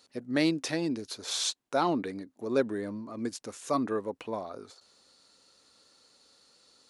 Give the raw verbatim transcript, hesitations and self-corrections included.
It maintained its astounding equilibrium amidst a thunder of applause.